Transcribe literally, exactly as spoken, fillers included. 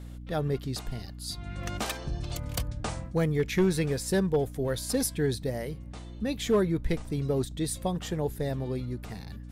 down Mickey's pants. When you're choosing a symbol for Sister's Day, make sure you pick the most dysfunctional family you can.